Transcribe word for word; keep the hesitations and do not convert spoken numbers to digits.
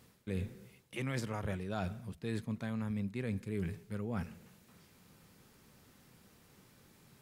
Y no es la realidad. Ustedes contan unas mentiras increíbles, pero bueno.